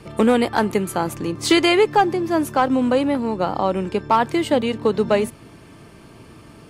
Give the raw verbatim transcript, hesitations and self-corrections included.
उन्होंने अंतिम सांस ली। श्रीदेवी का अंतिम संस्कार मुंबई में होगा और उनके पार्थिव शरीर को दुबई